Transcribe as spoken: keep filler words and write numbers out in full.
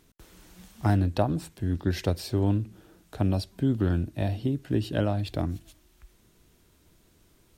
Eine Dampfbügelstation kann das Bügeln erheblich erleichtern.